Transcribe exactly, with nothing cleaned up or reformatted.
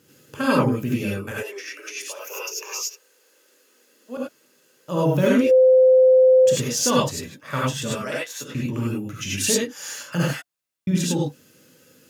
Power Video. Produced by Fastcast. What are very to get started, how to direct the people who will produce it, and how usable